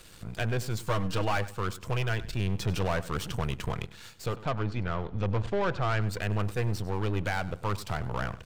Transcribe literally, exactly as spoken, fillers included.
And this is from July first, twenty nineteen to July first, twenty twenty. So it covers, you know, the before times and when things were really bad the first time around.